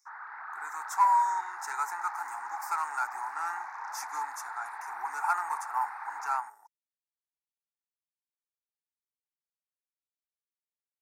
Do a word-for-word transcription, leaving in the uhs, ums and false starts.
그래서 처음 제가 생각한 영국사랑 라디오는 지금 제가 이렇게 오늘 하는 것처럼 혼자 뭐